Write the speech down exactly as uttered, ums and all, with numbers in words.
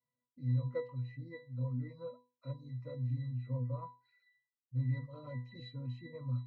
Ils ont quatre filles, dont l'une, Anita Dymszówna, deviendra actrice au cinéma.